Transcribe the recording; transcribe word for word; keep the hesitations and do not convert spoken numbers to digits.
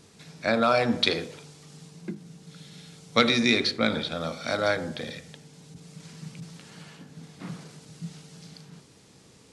anointed. What is the explanation of anointed?